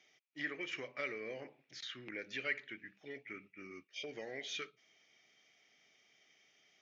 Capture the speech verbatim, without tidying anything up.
Il reçoit alors, sous la directe du comte de Provence,